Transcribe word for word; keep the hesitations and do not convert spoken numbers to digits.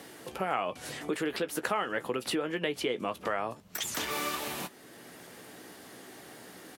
per hour, which would eclipse the current record of two hundred eighty-eight miles per hour.